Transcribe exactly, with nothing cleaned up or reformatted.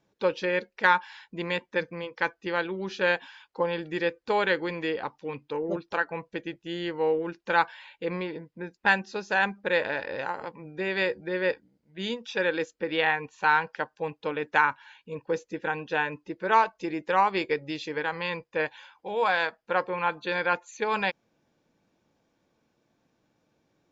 cerca di mettermi in cattiva luce con il direttore, quindi appunto ultra competitivo, ultra, e mi penso sempre eh, deve, deve vincere l'esperienza, anche appunto l'età in questi frangenti, però ti ritrovi che dici veramente o è proprio una generazione